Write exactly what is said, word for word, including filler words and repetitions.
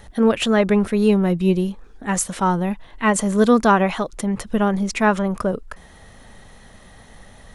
"And what shall I bring for you, my beauty?" asked the father, as his little daughter helped him to put on his traveling cloak.